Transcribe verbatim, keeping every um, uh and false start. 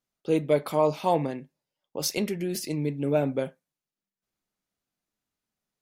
played by Karl Howman, was introduced in mid-November.